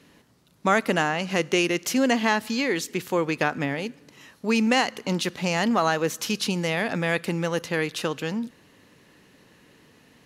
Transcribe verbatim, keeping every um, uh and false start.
Mark and I had dated two and a half years before we got married. We met in Japan while I was teaching there American military children.